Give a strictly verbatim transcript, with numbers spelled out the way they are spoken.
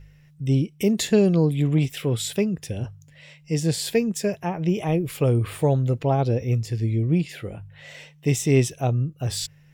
The internal urethral sphincter is a sphincter at the outflow from the bladder into the urethra. This is um, a